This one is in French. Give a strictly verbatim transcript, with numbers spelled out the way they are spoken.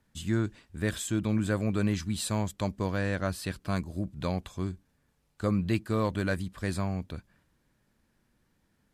yeux vers ceux dont nous avons donné jouissance temporaire à certains groupes d'entre eux, comme décor de la vie présente.